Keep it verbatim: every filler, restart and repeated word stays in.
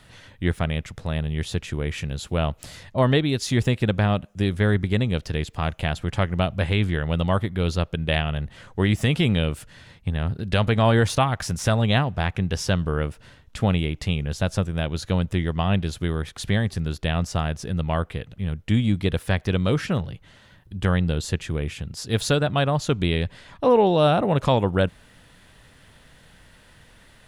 your financial plan and your situation as well. Or maybe it's you're thinking about the very beginning of today's podcast. We're talking about behavior and when the market goes up and down. And were you thinking of, you know, dumping all your stocks and selling out back in December of twenty eighteen? Is that something that was going through your mind as we were experiencing those downsides in the market? You know, do you get affected emotionally during those situations? If so, that might also be a, a little, uh, I don't want to call it a red